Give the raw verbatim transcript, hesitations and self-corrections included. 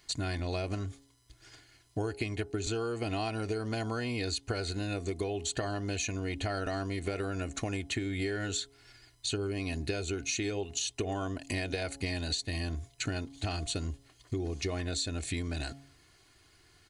nine eleven. Working to preserve and honor their memory as president of the Gold Star Mission, retired Army veteran of twenty-two years, serving in Desert Shield, Storm, and Afghanistan, Trent Thompson, who will join us in a few minutes.